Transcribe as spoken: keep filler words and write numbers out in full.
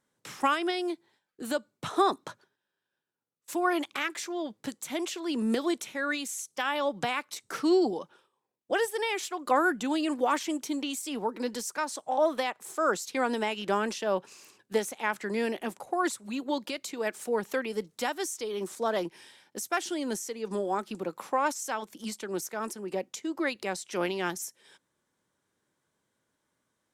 priming the pump for an actual potentially military-style backed coup. What is the National Guard doing in Washington, D C? We're going to discuss all that first here on the Maggie Dawn Show this afternoon. And of course, we will get to at four thirty the devastating flooding, especially in the city of Milwaukee, but across southeastern Wisconsin. We got two great guests joining us.